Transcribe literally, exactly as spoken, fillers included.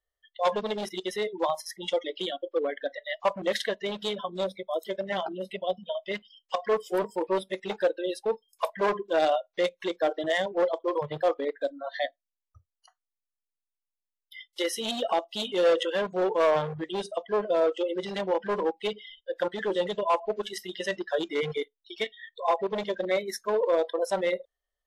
तो आप लोगों ने भी इस तरीके से वहां से स्क्रीनशॉट लेके यहाँ पे प्रोवाइड कर देना है। अब नेक्स्ट करते हैं कि हमने उसके बाद क्या करना है, हमने उसके बाद यहाँ पे अपलोड फोर फोटोज पे क्लिक करते हुए इसको अपलोड पे क्लिक कर देना है और अपलोड होने का वेट करना है। जैसे ही आपकी जो है वो वीडियोस अपलोड जो इमेजेस हैं वो अपलोड होके कंप्लीट हो जाएंगे तो आपको कुछ इस तरीके से दिखाई देंगे। ठीक है, तो आप लोगों ने क्या करना है, इसको थोड़ा सा मैं